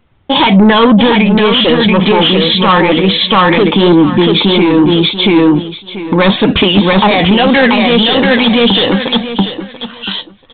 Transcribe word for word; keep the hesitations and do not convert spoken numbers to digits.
We had no dirty dishes before we started, we started cooking these two, these two recipes. I had no dirty dishes.